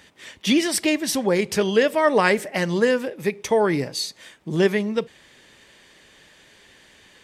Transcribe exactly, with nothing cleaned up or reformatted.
Jesus gave us a way to live our life and live victorious, living the